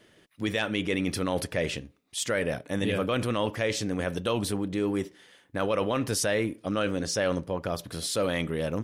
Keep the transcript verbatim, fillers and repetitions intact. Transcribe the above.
without me getting into an altercation, straight out. And then yeah. if I got into an altercation, then we have the dogs that we deal with. Now, what I wanted to say, I'm not even going to say on the podcast because I'm so angry at them.